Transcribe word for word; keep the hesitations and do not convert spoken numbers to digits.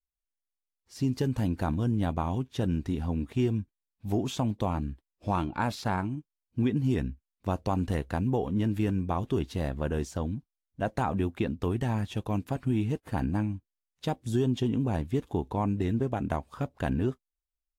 Xin chân thành cảm ơn nhà báo Trần Thị Hồng Khiêm, Vũ Song Toàn, Hoàng A Sáng, Nguyễn Hiển và toàn thể cán bộ nhân viên báo Tuổi Trẻ và Đời Sống đã tạo điều kiện tối đa cho con phát huy hết khả năng, chắp duyên cho những bài viết của con đến với bạn đọc khắp cả nước.